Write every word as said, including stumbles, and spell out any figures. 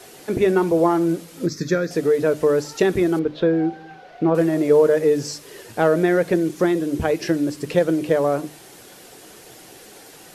Champion number one, Mister Joe Segrito for us. Champion number two, not in any order, is our American friend and patron, Mister Kevin Keller.